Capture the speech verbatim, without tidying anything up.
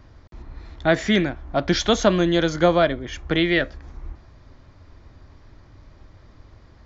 Афина, а ты что со мной не разговариваешь? Привет.